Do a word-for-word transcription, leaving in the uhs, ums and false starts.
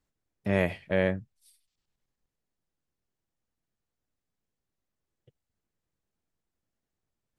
É, é.